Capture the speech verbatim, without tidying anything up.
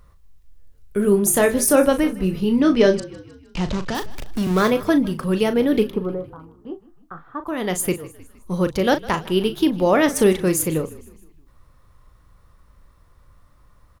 Room ছাৰ্ভিচৰ বাবে বিভিন্ন ব্যঞ্জন থকা ইমান এখন দীঘলীয়া মেনু দেখিবলৈ পাম বুলি আশা কৰা নাছিলোঁ। হোটেলত তাকেই দেখি বৰ আচৰিত হৈছিলোঁ।